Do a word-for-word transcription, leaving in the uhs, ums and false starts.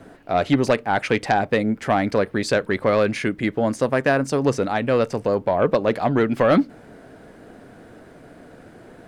Uh, he was like actually tapping, trying to like reset recoil and shoot people and stuff like that. And so listen, I know that's a low bar, but like I'm rooting for him.